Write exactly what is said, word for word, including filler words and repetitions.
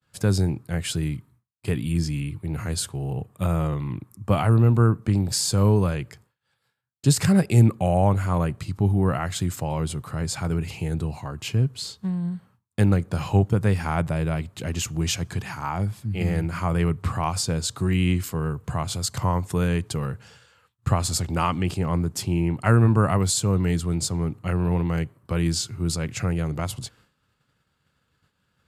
It doesn't actually get easy in high school. Um, but I remember being so like, just kind of in awe on how like people who were actually followers of Christ, how they would handle hardships mm. and like the hope that they had that I, I just wish I could have mm-hmm. and how they would process grief or process conflict or process like not making it on the team. I remember I was so amazed when someone, I remember one of my buddies who was like trying to get on the basketball team.